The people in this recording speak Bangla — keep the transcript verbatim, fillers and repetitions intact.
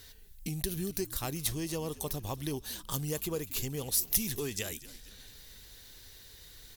ইন্টারভিউতে খারিজ হয়ে যাওয়ার কথা ভাবলেও আমি একেবারে ঘেমে অস্থির হয়ে যাই।